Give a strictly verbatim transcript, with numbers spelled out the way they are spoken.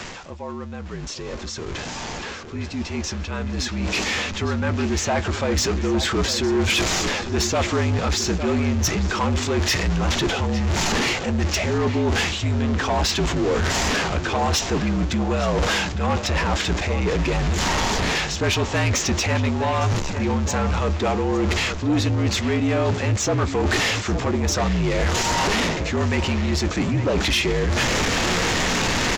of our Remembrance Day episode. Please do take some time this week to remember the sacrifice of those who have served, the suffering of civilians in conflict and left at home, and the terrible human cost of war, a cost that we would do well not to have to pay again. Special thanks to Tamming Law, the owen sound hub dot org, Blues and Roots Radio, and Summerfolk for putting us on the air. If you're making music that you'd like to share,